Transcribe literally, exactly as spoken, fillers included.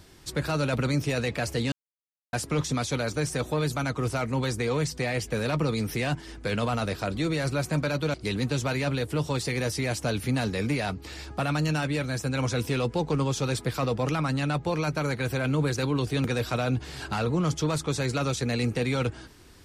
Despejado en la provincia de Castellón. Las próximas horas de este jueves van a cruzar nubes de oeste a este de la provincia, pero no van a dejar lluvias. Las temperaturas y el viento es variable, flojo y seguirá así hasta el final del día. Para mañana viernes tendremos el cielo poco nuboso despejado por la mañana. Por la tarde crecerán nubes de evolución que dejarán algunos chubascos aislados en el interior.